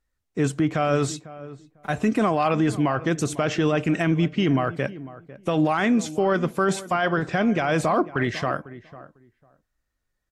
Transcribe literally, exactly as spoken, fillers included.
is because I think in a lot of these markets, especially like an M V P market, the lines for the first five or ten guys are pretty sharp.